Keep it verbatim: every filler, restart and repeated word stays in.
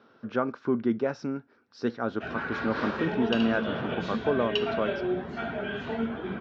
Junkfood gegessen, sich also praktisch nur von Twinkies ernährt und von Coca-Cola und so Zeugs.